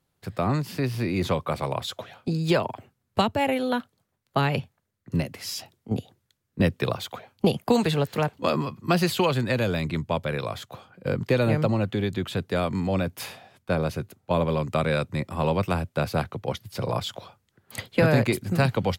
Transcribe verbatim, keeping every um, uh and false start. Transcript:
Se on siis iso kasa laskuja. Joo. Paperilla vai? Netissä. Niin. Nettilaskuja. Niin, kumpi sulle tulee? Mä, mä, mä siis suosin edelleenkin paperilaskua. Tiedän, Joo. että monet yritykset ja monet tällaiset palveluntarjoajat niin haluavat lähettää sähköpostitse laskua. Joo, Jotenkin jo. sähköposti